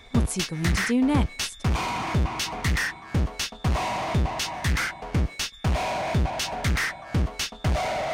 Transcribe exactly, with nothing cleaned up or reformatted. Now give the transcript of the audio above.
What's he going to do next?